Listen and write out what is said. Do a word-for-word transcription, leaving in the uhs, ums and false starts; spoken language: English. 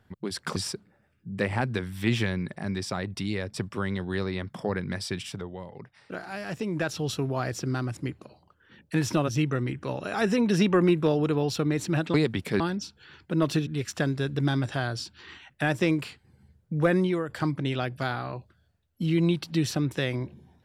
was close. They had the vision and this idea to bring a really important message to the world. I, I think that's also why it's a mammoth meatball. And it's not a zebra meatball. I think the zebra meatball would have also made some headlines, yeah, because but not to the extent that the mammoth has. And I think when you're a company like Vow, you need to do something